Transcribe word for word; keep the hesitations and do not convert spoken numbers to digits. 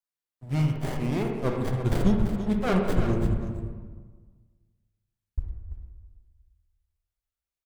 Wie viel habe ich versucht, mit anzurufen?